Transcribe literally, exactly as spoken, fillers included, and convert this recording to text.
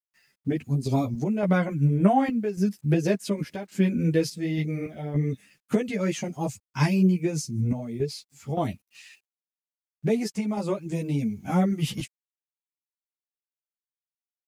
mit unserer wunderbaren neuen Bes- Besetzung stattfinden. Deswegen ähm, könnt ihr euch schon auf einiges Neues freuen. Welches Thema sollten wir nehmen? Ähm, ich, ich